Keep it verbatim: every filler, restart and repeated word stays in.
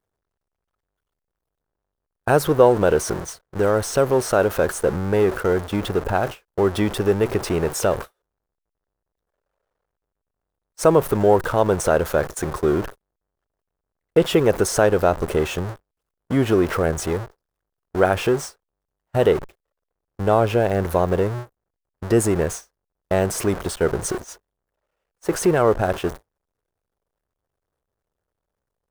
As with all medicines, there are several side effects that may occur due to the patch or due to the nicotine itself. Some of the more common side effects include itching at the site of application, usually transient, rashes, headache, nausea and vomiting, dizziness, and sleep disturbances. sixteen hour patches